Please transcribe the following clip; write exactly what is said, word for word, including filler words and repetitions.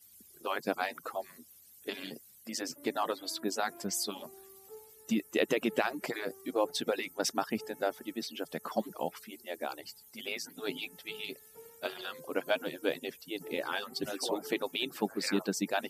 Leute reinkommen. Äh, dieses, genau das, was du gesagt hast, so die, der, der Gedanke, überhaupt zu überlegen, was mache ich denn da für die Wissenschaft, der kommt auch vielen ja gar nicht. Die lesen nur irgendwie ähm, oder hören nur über N F T und A I und sind halt so phänomenfokussiert, ja. dass sie gar nicht